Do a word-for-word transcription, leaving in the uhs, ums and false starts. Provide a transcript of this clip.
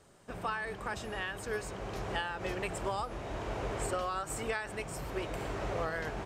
The fire question and answers, uh, maybe next vlog. So I'll see you guys next week or